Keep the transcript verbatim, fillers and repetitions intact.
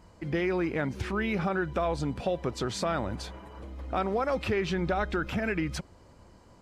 daily and three hundred thousand pulpits are silent. On one occasion, Doctor Kennedy told